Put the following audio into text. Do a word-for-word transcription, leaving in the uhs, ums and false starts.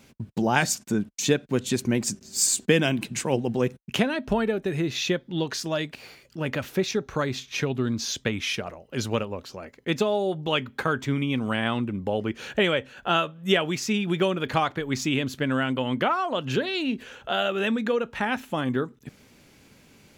blast the ship, which just makes it spin uncontrollably. Can I point out that his ship looks like like a Fisher-Price children's space shuttle is what it looks like. It's all like cartoony and round and bulby. Anyway, uh, yeah, we see we go into the cockpit. We see him spin around going, golly gee. Uh, then we go to Pathfinder.